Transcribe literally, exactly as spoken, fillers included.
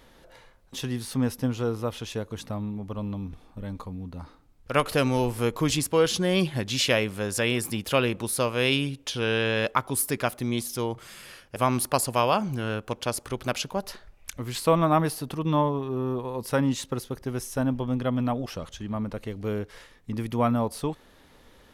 Czyli w sumie z tym, że zawsze się jakoś tam obronną ręką uda. Rok temu w Kuźni Społecznej, dzisiaj w zajezdni trolejbusowej. Czy akustyka w tym miejscu wam spasowała podczas prób na przykład? Wiesz co, no nam jest trudno y, ocenić z perspektywy sceny, bo my gramy na uszach, czyli mamy taki jakby indywidualny odsłuch.